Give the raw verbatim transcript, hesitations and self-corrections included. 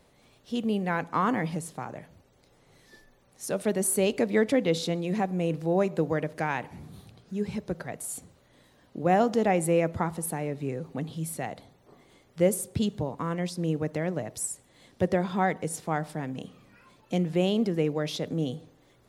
he need not honor his father. So for the sake of your tradition, you have made void the word of God. You hypocrites, well did Isaiah prophesy of you when he said, this people honors me with their lips, but their heart is far from me. In vain do they worship me,